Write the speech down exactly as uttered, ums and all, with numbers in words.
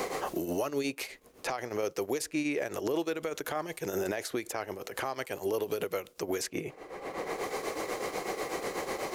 one week talking about the whiskey and a little bit about the comic, and then the next week talking about the comic and a little bit about the whiskey.